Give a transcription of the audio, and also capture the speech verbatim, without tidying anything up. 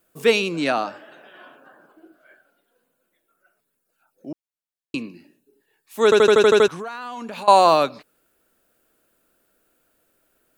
Pennsylvania. For the groundhog.